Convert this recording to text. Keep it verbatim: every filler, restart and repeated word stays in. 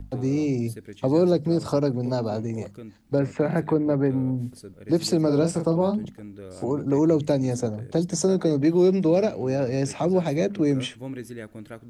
دي هقول لك مين اتخرج منها بعدين يعني. بس احنا كنا بن لبس المدرسة طبعا في أول- لأولى وتانية سنة. تالتة سنة كانوا بيجوا يمضوا ورق ويسحبوا حاجات ويمشوا.